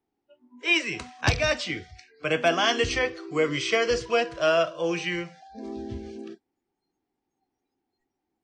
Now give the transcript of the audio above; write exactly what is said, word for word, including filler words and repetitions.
Easy, I got you. But if I land the trick, whoever you share this with, uh, owes you